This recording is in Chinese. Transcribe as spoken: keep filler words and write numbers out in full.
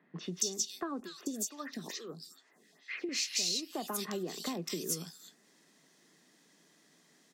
期间到底积了多少恶？是谁在帮他掩盖罪恶？